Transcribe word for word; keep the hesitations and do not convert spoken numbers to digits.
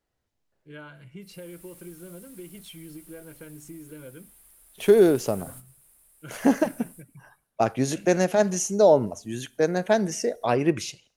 Ya hiç Harry Potter izlemedim ve hiç Yüzüklerin Efendisi izlemedim. Tüh sana. Bak Yüzüklerin Efendisi'nde olmaz. Yüzüklerin Efendisi ayrı bir şey.